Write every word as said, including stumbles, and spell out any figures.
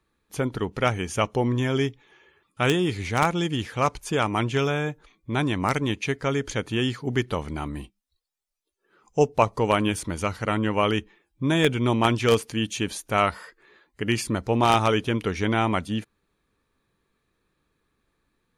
centru Prahy zapomněli a jejich žárliví chlapci a manželé na ně marně čekali před jejich ubytovnami. Opakovaně jsme zachraňovali nejedno manželství či vztah, když jsme pomáhali těmto ženám a dívkám